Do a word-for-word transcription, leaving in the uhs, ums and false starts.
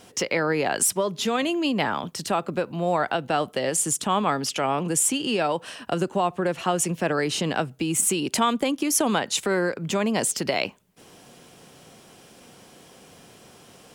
areas. Well, joining me now to talk a bit more about this is Tom Armstrong, the C E O of the Cooperative Housing Federation of B C. Tom, thank you so much for joining us today.